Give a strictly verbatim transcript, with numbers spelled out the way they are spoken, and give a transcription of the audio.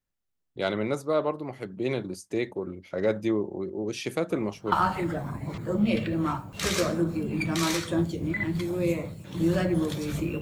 يعني من الناس بقى برضو محبين الستيك والحاجات دي و- و- والشيفات المشهورين. အားထုတ်ကြပါတယ်။သုံးနှစ်အတွင်းမှာတော်တော်အလုပ်ကြီးအင်တာမှာလည်းကျွမ်းကျင်နေအန်တီတို့ရဲ့မျိုးသားဒီမိုကရေစီ